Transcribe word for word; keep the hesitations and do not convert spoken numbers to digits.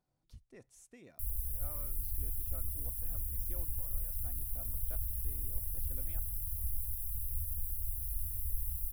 riktigt stel. Alltså, jag skulle ut och köra en återhämtningsjogg bara och jag sprang i fem trettio i åtta kilometer.